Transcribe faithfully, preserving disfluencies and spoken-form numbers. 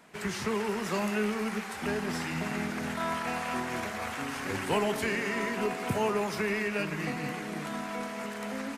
Quelque chose en nous de Tennessee, cette volonté de prolonger la nuit.